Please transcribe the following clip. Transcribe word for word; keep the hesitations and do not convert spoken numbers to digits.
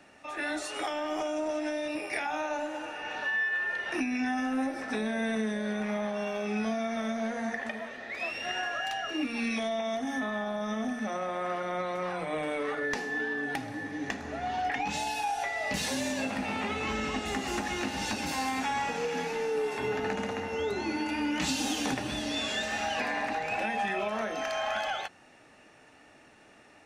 This morning got nothing on my mind. Thank you, all right.